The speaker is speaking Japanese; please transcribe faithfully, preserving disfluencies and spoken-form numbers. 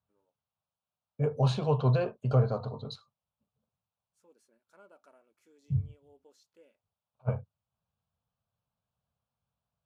え、お仕事で行かれたってことですか？そうですね、カナダからの求人に応募してはい。